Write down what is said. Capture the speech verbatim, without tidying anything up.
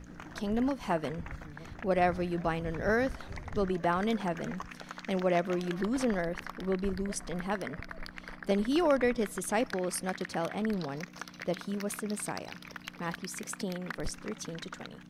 Kingdom of heaven. Whatever you bind on earth will be bound in heaven, and whatever you loose on earth will be loosed in heaven. Then he ordered his disciples not to tell anyone that he was the Messiah. Matthew sixteen, verse thirteen to twenty.